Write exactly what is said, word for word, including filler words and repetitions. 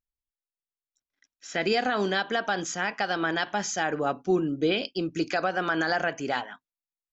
Seria raonable pensar que demanar passar-ho a punt B implicava demanar la retirada.